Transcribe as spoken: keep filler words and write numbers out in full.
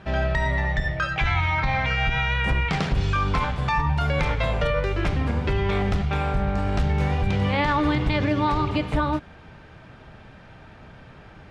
And when everyone gets home